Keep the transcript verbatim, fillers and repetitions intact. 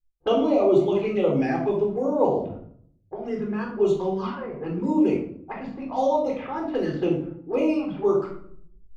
Suddenly I was looking at a map of the world, only the map was alive and moving. I could see all of the continents, and waves were